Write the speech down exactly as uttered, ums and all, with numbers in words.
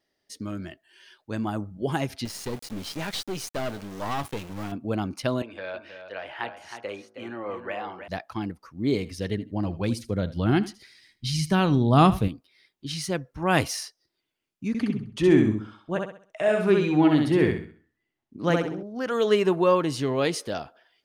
this moment where my wife just said to me, she actually started laughing when I'm, when I'm telling her that I had to stay in or around that kind of career because I didn't want to waste what I'd learned. She started laughing and she said, Bryce, you can do whatever you want to do. Like literally the world is your oyster.